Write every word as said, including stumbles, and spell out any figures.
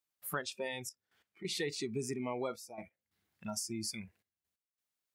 French fans, appreciate you visiting my website, and I'll see you soon.